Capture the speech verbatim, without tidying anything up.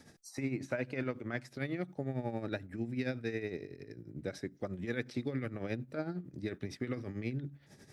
Sí, sabes que lo que más extraño es como las lluvias de, de hace, cuando yo era chico en los noventa y al principio de los dos mil.